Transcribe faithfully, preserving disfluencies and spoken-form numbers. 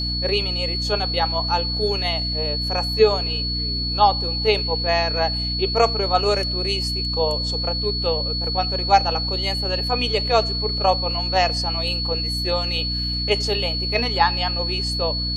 Rimini Riccione abbiamo alcune eh, frazioni note un tempo per il proprio valore turistico, soprattutto per quanto riguarda l'accoglienza delle famiglie, che oggi purtroppo non versano in condizioni eccellenti, che negli anni hanno visto